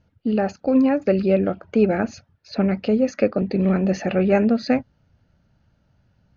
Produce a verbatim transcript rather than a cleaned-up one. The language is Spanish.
Las cuñas del hielo activas son aquellas que continúan desarrollándose